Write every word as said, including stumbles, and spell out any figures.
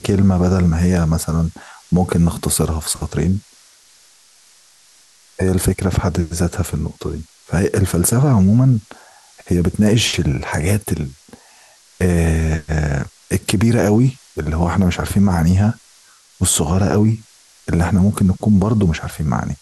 كلمة بدل ما هي مثلا ممكن نختصرها في سطرين. هي الفكرة في حد ذاتها في النقطة دي. فهي الفلسفة عموما هي بتناقش الحاجات ال- آه، آه، الكبيرة قوي اللي هو احنا مش عارفين معانيها، والصغيرة قوي اللي احنا ممكن نكون برضو مش عارفين معانيها.